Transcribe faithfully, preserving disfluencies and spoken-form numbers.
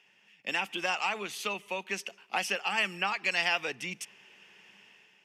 And after that, I was so focused, I said, I am not going to have a detailed